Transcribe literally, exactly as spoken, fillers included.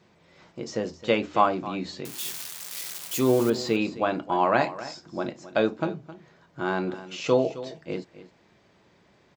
It says J five usage. Dual receive when R X, when it's open, and short is